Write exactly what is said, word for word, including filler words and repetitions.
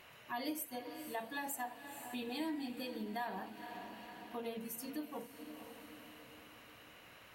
Al este, la plaza primeramente lindaba con el distrito portuario.